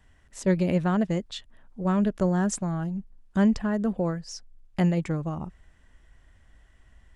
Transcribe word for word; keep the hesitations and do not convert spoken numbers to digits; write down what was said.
Sergey Ivanovich wound up the last line, untied the horse, and they drove off.